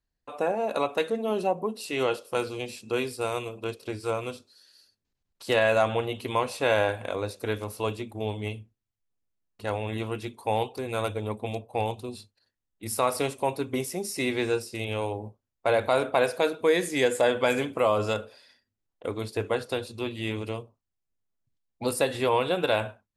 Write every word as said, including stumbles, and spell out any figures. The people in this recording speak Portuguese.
Até, ela até ganhou o Jabuti, eu acho que faz uns dois anos, dois, três anos, que é da Monique Malcher. Ela escreveu Flor de Gume, que é um livro de contos, né? Ela ganhou como contos. E são, assim, uns contos bem sensíveis, assim, eu, parece quase, parece quase poesia, sabe? Mas em prosa. Eu gostei bastante do livro. Você é de onde, André?